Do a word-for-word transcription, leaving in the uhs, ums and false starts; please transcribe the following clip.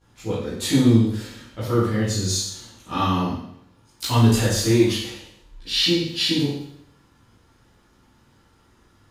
what, like two of her appearances um, on the TED stage, she she